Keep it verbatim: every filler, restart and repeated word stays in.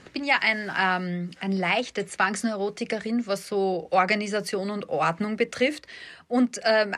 Ich bin ja ein, ähm, eine leichte Zwangsneurotikerin, was so Organisation und Ordnung betrifft. Und ähm,